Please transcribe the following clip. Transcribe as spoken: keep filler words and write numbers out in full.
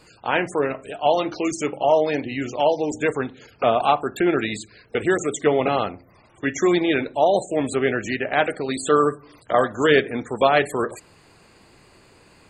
I'm for an all-inclusive, all-in, to use all those different uh, opportunities. But here's what's going on. We truly need in all forms of energy to adequately serve our grid and provide for